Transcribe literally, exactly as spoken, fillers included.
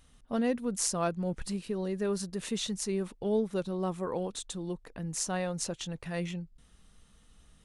On Edward's side, more particularly, there was a deficiency of all that a lover ought to look and say on such an occasion.